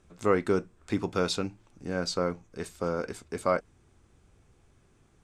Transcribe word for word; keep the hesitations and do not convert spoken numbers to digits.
very good people person. Yeah, so if uh, if if I